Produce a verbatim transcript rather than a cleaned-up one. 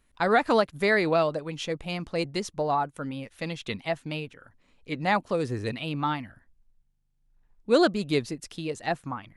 I recollect very well that when Chopin played this ballade for me, it finished in F major. It now closes in A minor. Willeby gives its key as F minor.